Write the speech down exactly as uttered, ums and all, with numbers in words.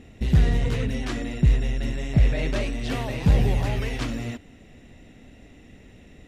Hey, baby, jump over, homie.